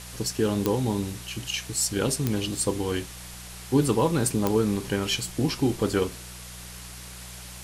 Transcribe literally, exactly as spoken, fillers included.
Русский рандом, он чуточку связан между собой. Будет забавно, если на воина, например, сейчас пушка упадет.